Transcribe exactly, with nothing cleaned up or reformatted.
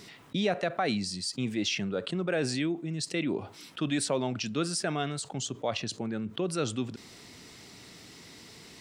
e até países, investindo aqui no Brasil e no exterior. Tudo isso ao longo de doze semanas, com suporte respondendo todas as dúvidas